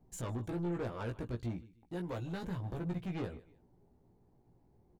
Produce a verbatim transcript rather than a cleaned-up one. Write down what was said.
സമുദ്രങ്ങളുടെ ആഴത്തെപ്പറ്റി ഞാൻ വല്ലാതെ അമ്പരന്നിരിക്കുകയാണ്.